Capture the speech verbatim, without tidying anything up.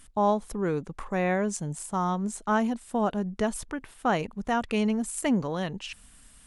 all through the prayers and psalms I had fought a desperate fight without gaining a single inch.